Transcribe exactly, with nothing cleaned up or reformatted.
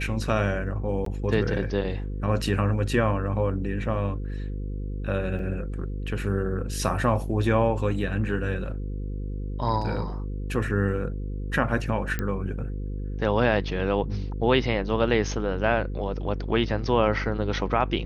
生菜，然后火腿，对对对，然后挤上什么酱，然后淋上，呃，不就是撒上胡椒和盐之类的。对，哦，就是这样还挺好吃的，我觉得。对，我也觉得，我嗯我以前也做过类似的，但我我我以前做的是那个手抓饼。